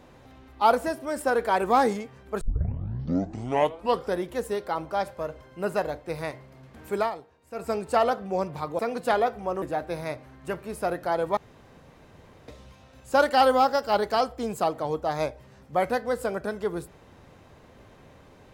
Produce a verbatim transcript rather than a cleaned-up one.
RSS में sir कार्यवाही तरीके से कामकाज पर नजर रखते हैं। फिलहाल सर संघ चालक मोहन भागवत संघ चालक मनोज जाते हैं, जबकि सर कार्यवाह सर कार्यवाह का कार्यकाल तीन साल का होता है। बैठक में संगठन के